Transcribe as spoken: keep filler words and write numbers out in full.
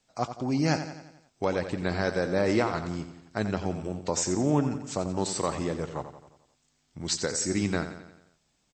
أقوياء، ولكن هذا لا يعني أنهم منتصرون، فالنصرة هي للرب. مستأثرين